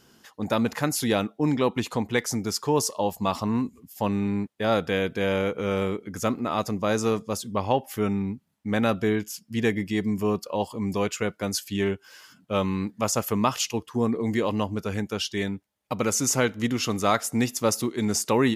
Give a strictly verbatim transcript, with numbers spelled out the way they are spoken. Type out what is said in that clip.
Und damit kannst du ja einen unglaublich komplexen Diskurs aufmachen von ja der der äh, gesamten Art und Weise, was überhaupt für ein Männerbild wiedergegeben wird, auch im Deutschrap ganz viel, ähm, was da für Machtstrukturen irgendwie auch noch mit dahinter stehen. Aber das ist halt, wie du schon sagst, nichts, was du in eine Story